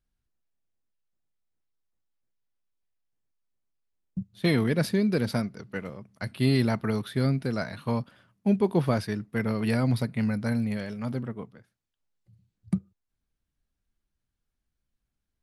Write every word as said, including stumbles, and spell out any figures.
Sí, hubiera sido interesante, pero aquí la producción te la dejó un poco fácil, pero ya vamos a que inventar el nivel, no te preocupes.